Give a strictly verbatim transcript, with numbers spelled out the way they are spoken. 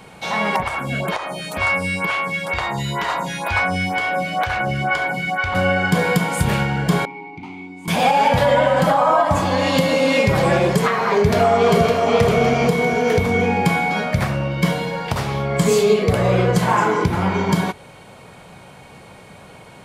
집을 찾는